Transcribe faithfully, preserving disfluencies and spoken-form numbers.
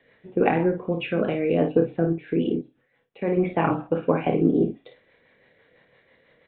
through agricultural areas with some trees, turning south before heading east.